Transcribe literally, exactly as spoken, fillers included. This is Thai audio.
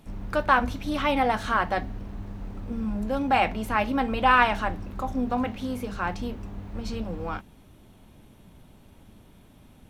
ก็ตามที่พี่ให้นั่นแหละค่ะแต่เรื่องแบบดีไซน์ที่มันไม่ได้อะค่ะก็คงต้องเป็นพี่สิคะที่ไม่ใช่หนูอะ